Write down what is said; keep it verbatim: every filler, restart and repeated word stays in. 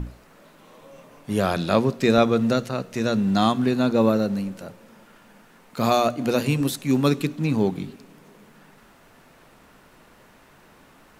या अल्लाह वो तेरा बंदा था, तेरा नाम लेना गवारा नहीं था। कहा इब्राहीम उसकी उम्र कितनी होगी?